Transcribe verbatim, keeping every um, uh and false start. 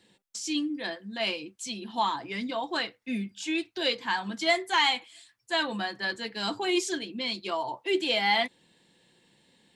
新人类计划园游会与居对谈。我们今天在在我们的这个会议室里面有玉典。